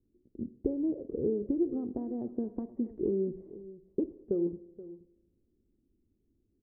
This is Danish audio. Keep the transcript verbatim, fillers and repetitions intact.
Denne, øh, dette program, der er det altså faktisk øh, et stone.